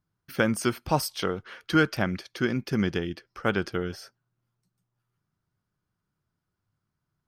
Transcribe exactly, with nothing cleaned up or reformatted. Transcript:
defensive posture to attempt to intimidate predators.